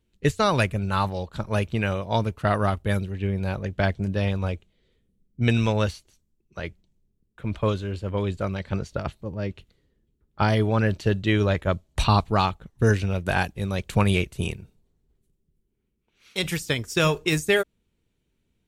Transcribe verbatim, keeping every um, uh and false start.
it's not like a novel, like, you know, all the krautrock bands were doing that like back in the day, and like minimalist like composers have always done that kind of stuff. But like, I wanted to do like a pop rock version of that in like twenty eighteen. Interesting. So is there